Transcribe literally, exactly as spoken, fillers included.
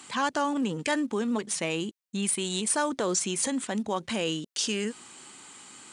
他當年根本沒死，而是以修道士身份獲皮。Q